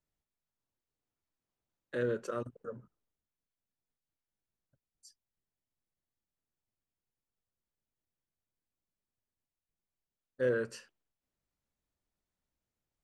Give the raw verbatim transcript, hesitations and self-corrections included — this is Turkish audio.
Evet, anladım. Evet.